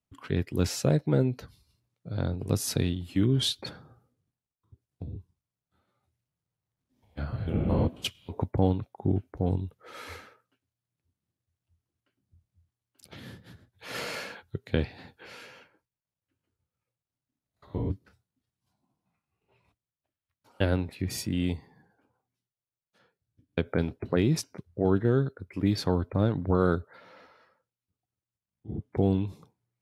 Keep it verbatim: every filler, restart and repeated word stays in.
create list segment, and let's say used. Yeah, I don't know, coupon, coupon. Okay. Code. And you see, type in placed order, at least over time, where coupon